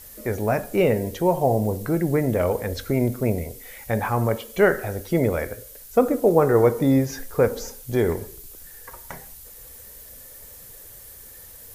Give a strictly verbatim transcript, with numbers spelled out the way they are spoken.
is let in to a home with good window and screen cleaning, and how much dirt has accumulated. Some people wonder what these clips do.